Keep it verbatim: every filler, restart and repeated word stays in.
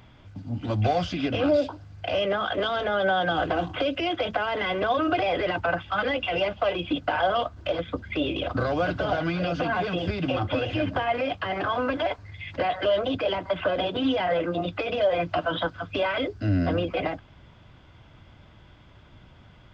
¿Vos y quién más? Un, eh, no, no, no, no, no. Los cheques estaban a nombre de la persona que había solicitado el subsidio. Roberto también no sé quién firma, por ejemplo. El cheque sale a nombre, la, lo emite la tesorería del Ministerio de Desarrollo Social, mm. lo emite la